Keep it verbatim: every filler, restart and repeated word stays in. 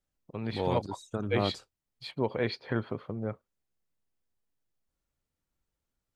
Und ich Boah, das brauche ist dann echt, hart. ich brauche echt Hilfe von dir.